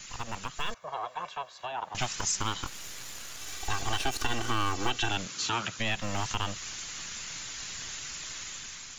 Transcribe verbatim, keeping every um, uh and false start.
شفت الصراحة أنا شفت إنها مجرد سوق كبير إنه مثلا